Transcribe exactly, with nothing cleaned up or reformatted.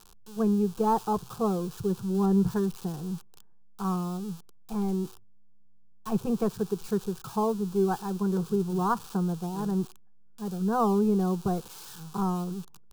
when you get up close with one person, um, and I think that's what the church is called to do. I, I wonder if we've lost some of that, and I don't know, you know, but um,